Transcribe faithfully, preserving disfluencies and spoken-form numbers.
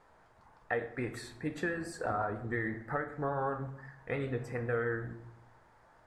eight bit pictures. Uh, you can do Pokemon, any Nintendo